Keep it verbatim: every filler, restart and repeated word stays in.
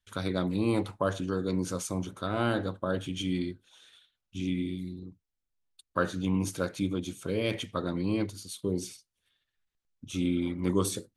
de carregamento, parte de organização de carga, parte de, de parte administrativa de frete, pagamento, essas coisas, de negocia,